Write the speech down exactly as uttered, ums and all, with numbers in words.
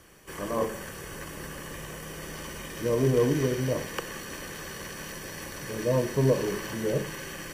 Hello. Yo, we here. We waiting up. They don't pull up with you.